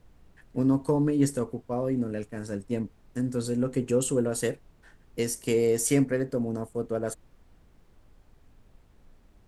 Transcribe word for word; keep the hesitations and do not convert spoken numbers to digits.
Uno come y está ocupado y no le alcanza el tiempo. Entonces lo que yo suelo hacer es que siempre le tomo una foto a las